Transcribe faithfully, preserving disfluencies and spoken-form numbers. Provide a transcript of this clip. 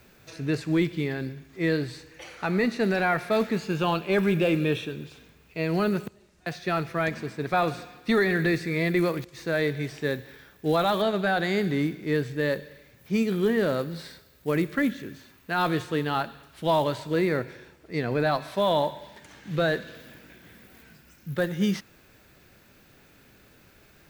this weekend is I mentioned that our focus is on everyday missions. And one of the things I asked John Franks, I said, if I was, if you were introducing Andy, what would you say? And he said, well, what I love about Andy is that he lives what he preaches. Now, obviously not flawlessly or, you know, without fault, but but he